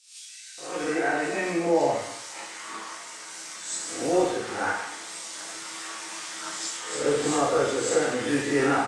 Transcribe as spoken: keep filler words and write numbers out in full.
Adding more water to that. Open up as I certainly do here now.